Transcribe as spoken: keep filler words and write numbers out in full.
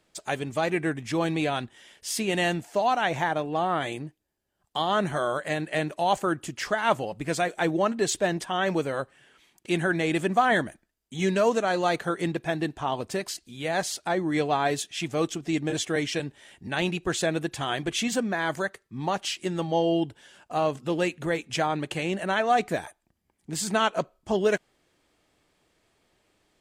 I've invited her to join me on C N N, thought I had a line on her and, and offered to travel because I, I wanted to spend time with her in her native environment. You know that I like her independent politics. Yes, I realize she votes with the administration ninety percent of the time, but she's a maverick, much in the mold of the late, great John McCain, and I like that. This is not a political